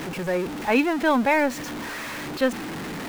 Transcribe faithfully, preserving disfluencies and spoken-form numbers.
because I, I even feel embarrassed just